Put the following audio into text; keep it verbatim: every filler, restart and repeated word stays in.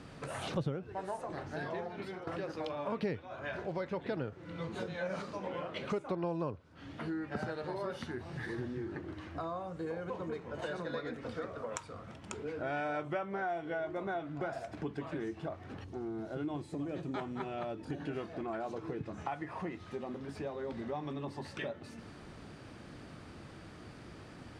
Vad sa du? Okej, okay. Och vad är klockan nu? sjutton noll noll. Hur beställer man sushi? Ja, det är väl inte om det jag ska lägga ut på Twitter bara också. Uh, vem, är, vem är bäst på teknik här? Uh, är det någon som vet hur man uh, trycker upp den här jävla skiten? Nej, vi skiter i den, det blir så jävla jobbigt. Vi använder någon som ställst.